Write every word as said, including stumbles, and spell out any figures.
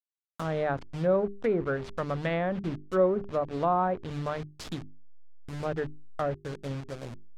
I ask no favors from a man who throws the lie in my teeth, muttered Arthur angrily.